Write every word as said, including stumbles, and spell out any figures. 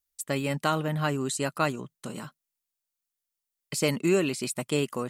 talvenhajuisia kajuuttoja. Sen yöllisistä keikoista